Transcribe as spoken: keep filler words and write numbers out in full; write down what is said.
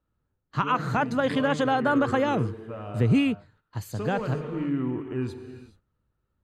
האחת והיחידה של האדם בחייו, והיא השגת ה...